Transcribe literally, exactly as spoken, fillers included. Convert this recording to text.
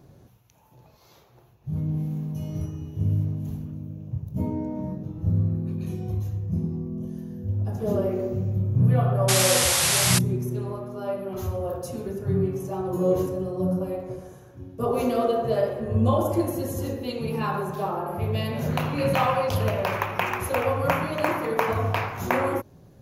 I feel like we don't know what next week's going to look like. We don't know what two to three weeks down the road is going to look like. But we know that the most consistent thing we have is God. Amen? He is always there. So when we're feeling fearful, when we're